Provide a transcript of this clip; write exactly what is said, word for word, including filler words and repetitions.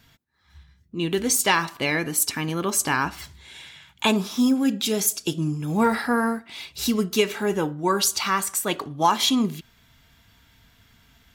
new to the staff there, this tiny little staff. And he would just ignore her. He would give her the worst tasks like washing